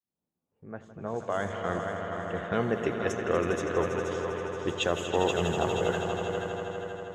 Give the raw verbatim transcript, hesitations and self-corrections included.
You must know by heart the Hermetic astrological books, which are four in number.